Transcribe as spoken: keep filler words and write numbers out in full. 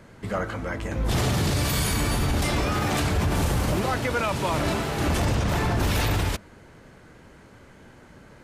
You gotta come back in. I'm not giving up on him.